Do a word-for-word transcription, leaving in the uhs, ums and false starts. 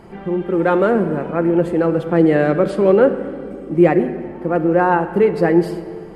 Un programa de Ràdio Nacional d'Espanya a Barcelona, diari, que va durar tretze anys